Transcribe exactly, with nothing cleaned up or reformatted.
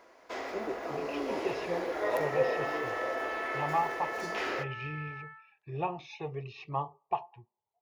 L'explication serait ceci: la mort partout exige l'ensevelissement partout.